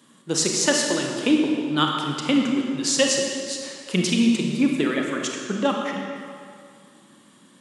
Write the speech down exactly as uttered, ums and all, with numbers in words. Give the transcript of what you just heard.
The successful and capable, not content with necessities, continue to give their efforts to production.